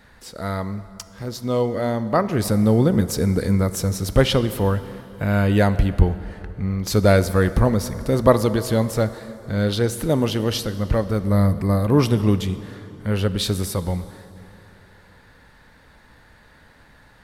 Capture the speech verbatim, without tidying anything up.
Um, has no um, boundaries and no limits in the, in that sense, especially for uh, young people. Mm, so that is very promising. To jest bardzo obiecujące, e, że jest tyle możliwości tak naprawdę dla, dla różnych ludzi, żeby się ze sobą